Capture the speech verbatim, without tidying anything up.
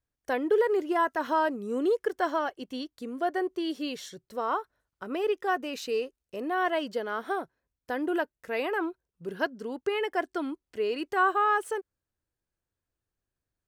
तण्डुलनिर्यातः न्यूनीकृतः इति किंवदन्तीः श्रुत्वा अमेरिकादेशे एन् आर् ऐ जनाः तण्डुलक्रयणं बृहद्रूपेण कर्तुं प्रेरिताः आसन्।